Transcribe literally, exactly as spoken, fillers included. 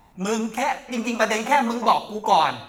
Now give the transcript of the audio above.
มึงแค่จริงๆประเด็นแค่มึงบอกกูก่อน